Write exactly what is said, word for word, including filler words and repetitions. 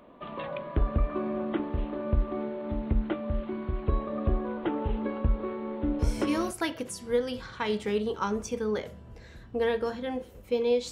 Feels like it's really hydrating onto the lip. I'm gonna go ahead and finish